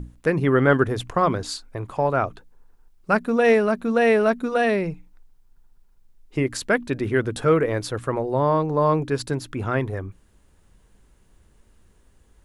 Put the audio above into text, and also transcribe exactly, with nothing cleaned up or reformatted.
Then he remembered his promise and called out, "Laculay, laculay, laculay!" He expected to hear the toad answer from a long, long distance behind him.